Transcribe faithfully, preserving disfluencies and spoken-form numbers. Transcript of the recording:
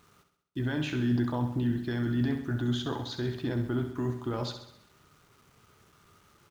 Eventually, the company became a leading producer of safety and bulletproof glass.